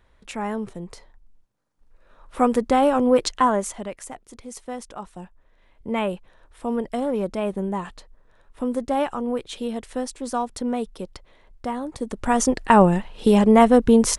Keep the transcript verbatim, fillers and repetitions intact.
triumphant. From the day on which Alice had accepted his first offer, nay, from an earlier day than that, from the day on which he had first resolved to make it, down to the present hour, he had never been